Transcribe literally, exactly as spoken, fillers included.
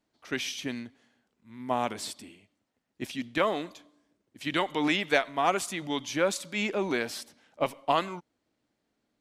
Christian modesty. If you don't, if you don't believe that modesty will just be a list of unwritten